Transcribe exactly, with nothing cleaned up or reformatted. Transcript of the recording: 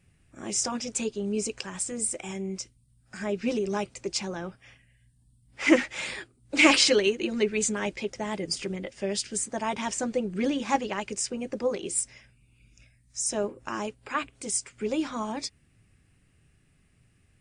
I started taking music classes, and I really liked the cello. Actually, the only reason I picked that instrument at first was that I'd have something really heavy I could swing at the bullies. So I practiced really hard.